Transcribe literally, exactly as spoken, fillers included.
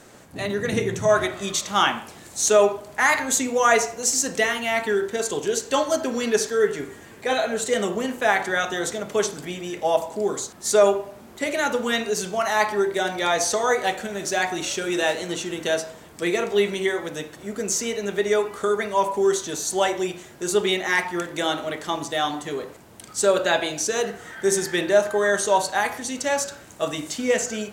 and you're going to hit your target each time. So accuracy-wise, this is a dang accurate pistol. Just don't let the wind discourage you. You've got to understand the wind factor out there is going to push the B B off course. So taking out the wind, this is one accurate gun, guys. Sorry I couldn't exactly show you that in the shooting test, but you got to believe me here. With the, you can see it in the video, curving off course just slightly. This will be an accurate gun when it comes down to it. So with that being said, this has been Deathcore Airsoft's accuracy test of the T S D